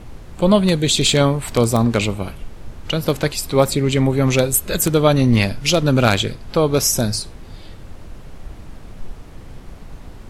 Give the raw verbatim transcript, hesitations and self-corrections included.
ponownie byście się w to zaangażowali. Często w takiej sytuacji ludzie mówią, że zdecydowanie nie, w żadnym razie, to bez sensu.